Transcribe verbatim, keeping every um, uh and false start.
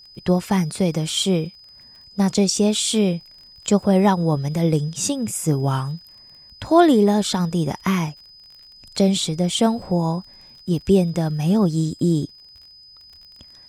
多犯罪的事，那这些事就会让我们的灵性死亡，脱离了上帝的爱，真实的生活也变得没有意义。